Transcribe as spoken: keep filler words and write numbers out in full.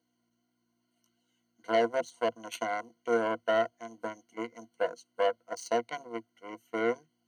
Drivers for Nissan, Toyota, and Bentley impressed, but a second victory failed.